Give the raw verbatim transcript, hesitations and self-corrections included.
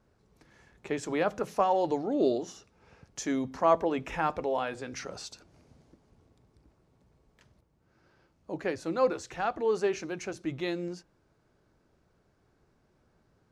Okay, so we have to follow the rules to properly capitalize interest. Okay, so notice capitalization of interest begins